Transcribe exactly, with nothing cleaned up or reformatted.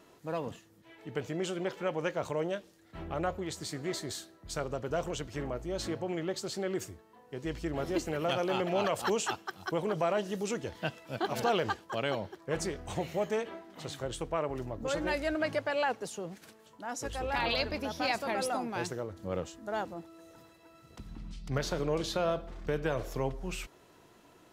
Μπράβο σου. Υπενθυμίζω ότι μέχρι πριν από δέκα χρόνια, αν άκουγες τις ειδήσεις σαρανταπεντάχρονος επιχειρηματίας, η επόμενη λέξη θα συνελήφθη. Γιατί οι επιχειρηματίες στην Ελλάδα λέμε μόνο αυτούς που έχουν μπαράκια και μπουζούκια. Αυτά λέμε. Ωραίο. Έτσι. Οπότε, σας ευχαριστώ πάρα πολύ που με ακούσατε. Μπορεί να γίνουμε και πελάτες σου. Να είσαι καλά. Καλή επιτυχία. Ευχαριστούμε. Να είστε καλά. Ωραίος. Μπράβο. Μέσα γνώρισα πέντε ανθρώπους